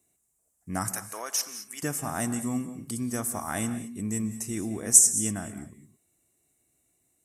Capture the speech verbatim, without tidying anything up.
Nach der deutschen Wiedervereinigung ging der Verein in den T uS Jena über.